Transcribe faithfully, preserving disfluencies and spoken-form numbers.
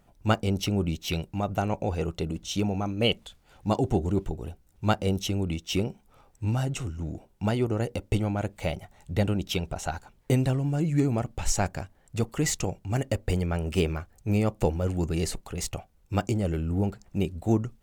Ma en chieng' odiochieng' ma dhano ohero tedo chiemo mamit ma opogore opogore. Ma en chieng' odiochieng' ma joluo mayudore e pinywa mar Kenya dendo ni chieng' Pasaka. E ndalo mar yweyo mar Pasaka, jokristo man e piny mangima ng'iyo tho mar Ruodhwa Yesu Kristo, ma inyalo luong ni Good